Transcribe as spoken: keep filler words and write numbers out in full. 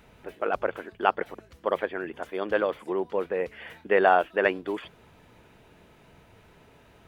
pues, la, la profesionalización de los grupos de, de, las, de la industria